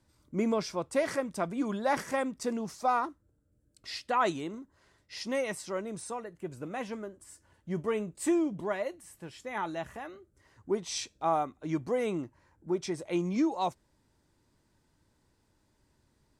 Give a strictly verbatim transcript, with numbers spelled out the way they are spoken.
Mimoshvotechem taviu lechem tenufa shtayim. Shnei esronim solid gives the measurements. You bring two breads, the shnei halechem, which um, you bring, which is a new offering.